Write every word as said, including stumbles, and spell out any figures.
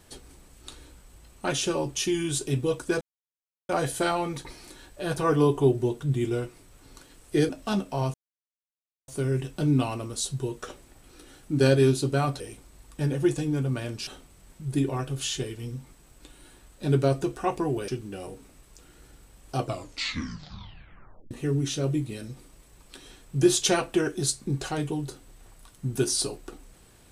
I shall choose a book that I found at our local book dealer. It's an unauthored, anonymous book that is about a and everything that a man should, the art of shaving, and about the proper way should know about shaving. Here we shall begin. This chapter is entitled The Soap.